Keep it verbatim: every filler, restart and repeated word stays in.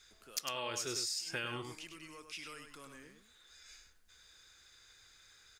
Oh, is this him?